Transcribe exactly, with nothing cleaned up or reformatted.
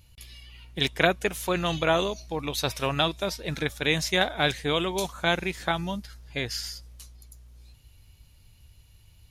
El cráter fue nombrado por los astronautas en referencia al geólogo Harry Hammond Hess.